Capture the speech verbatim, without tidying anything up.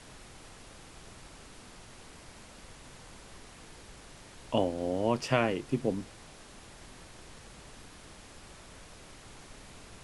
อ๋อใช่ที่ผม